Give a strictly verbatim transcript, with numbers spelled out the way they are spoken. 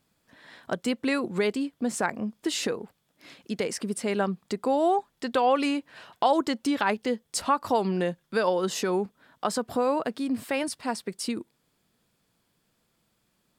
Og det blev Ready med sangen The Show. I dag skal vi tale om det gode, det dårlige og det direkte tokrummende ved årets show. Og så prøve at give en fans perspektiv.